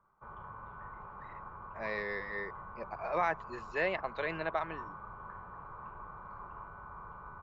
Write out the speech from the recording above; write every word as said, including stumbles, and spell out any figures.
آه، ابعت ازاي؟ عن طريق ان انا بعمل